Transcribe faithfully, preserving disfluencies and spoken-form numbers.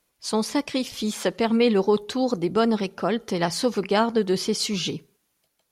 Son sacrifice permet le retour des bonnes récoltes et la sauvegarde de ses sujets.